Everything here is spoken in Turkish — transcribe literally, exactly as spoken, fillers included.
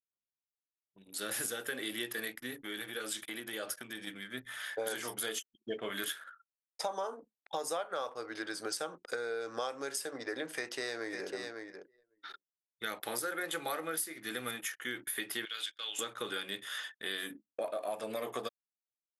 Zaten, zaten eli yetenekli. Böyle birazcık eli de yatkın dediğim gibi. Bize Evet. çok güzel içerik yapabilir. Tamam. Pazar ne yapabiliriz mesela? Ee, Marmaris'e mi gidelim, Fethiye'ye mi gidelim? Fethiye'ye mi gidelim? Ya pazar bence Marmaris'e gidelim hani çünkü Fethiye birazcık daha uzak kalıyor hani e, a- adamlar o kadar